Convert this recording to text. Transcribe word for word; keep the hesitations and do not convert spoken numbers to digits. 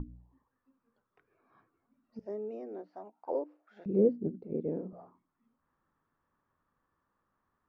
замена замков в железных дверях